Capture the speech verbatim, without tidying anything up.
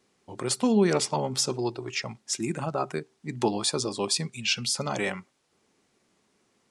У престолу Ярославом Всеволодовичем, слід гадати, відбулося за зовсім іншим сценарієм.